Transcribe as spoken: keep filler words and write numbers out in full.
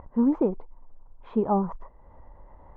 "Who is it?" she asked.